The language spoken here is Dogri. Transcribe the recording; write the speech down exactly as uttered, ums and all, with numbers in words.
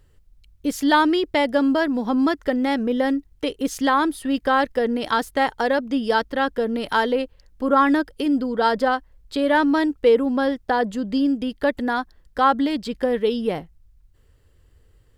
इस्लामी पैगम्बर मुहम्मद कन्नै मिलन ते इस्लाम स्वीकार करने आस्तै अरब दी यात्रा करने आह्‌ले पुराणक हिंदू राजा चेरामन पेरुमल ताजुद्दीन दी घटना काबले जिकर रेही ऐ।